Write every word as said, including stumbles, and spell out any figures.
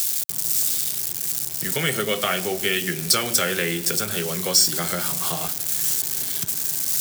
如果未去過大埔嘅元洲仔，你就真係要揾個時間去行下。